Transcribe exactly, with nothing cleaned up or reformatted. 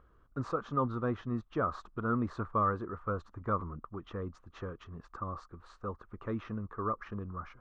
And such an observation is just, but only so far as it refers to the government, which aids the Church in its task of stultification and corruption in Russia.